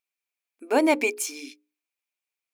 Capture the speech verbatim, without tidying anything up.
Bon appétit!